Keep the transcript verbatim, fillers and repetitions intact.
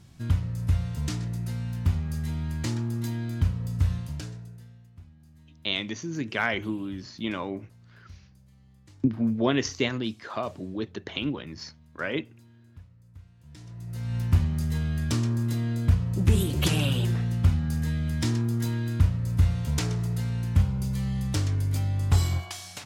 And this is a guy who's, you know, won a Stanley Cup with the Penguins, right? Big game.